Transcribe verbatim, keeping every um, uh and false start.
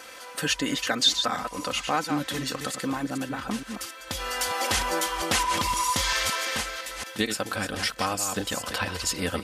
verstehe ich ganz stark unter Spaß und natürlich auch das gemeinsame Lachen. Wirksamkeit und Spaß sind ja auch Teile des Ehren.